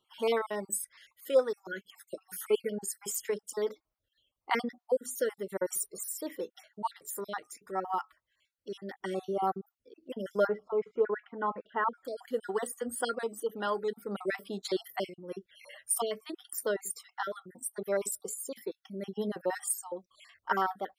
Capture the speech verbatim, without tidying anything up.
parents, feeling like you've got your freedoms restricted, and also the very specific, what it's like to grow up in a um, you know, low socioeconomic household in the western suburbs of Melbourne from a refugee family. So I think it's those two elements, the very specific and the universal, uh, that